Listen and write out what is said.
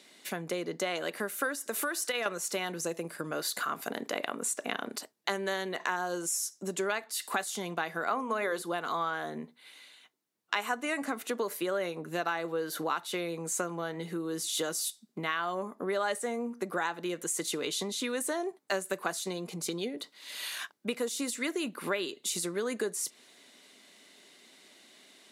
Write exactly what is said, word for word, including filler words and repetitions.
from day to day. Like her first, the first day on the stand was, I think, her most confident day on the stand. And then as the direct questioning by her own lawyers went on, I had the uncomfortable feeling that I was watching someone who was just now realizing the gravity of the situation she was in as the questioning continued, because she's really great. She's a really good speaker.